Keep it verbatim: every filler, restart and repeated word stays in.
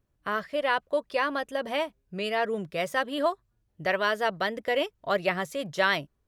आख़िर आपको क्या मतलब है, मेरा रूम कैसा भी हो? दरवाज़ा बंद करें और यहाँ से जाएँ।